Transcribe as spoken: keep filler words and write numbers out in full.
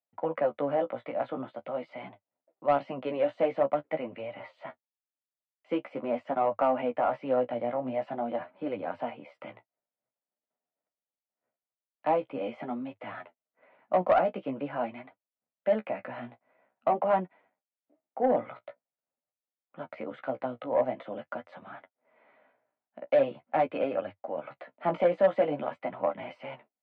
Kulkeutuu helposti asunnosta toiseen, varsinkin jos seisoo patterin vieressä. Siksi mies sanoo kauheita asioita ja rumia sanoja hiljaa sähisten. Äiti ei sano mitään. Onko äitikin vihainen? Pelkääkö hän? Onko hän kuollut? Lapsi uskaltautuu oven suulle katsomaan. Ei, äiti ei ole kuollut. Hän seisoo Selin lastenhuoneeseen.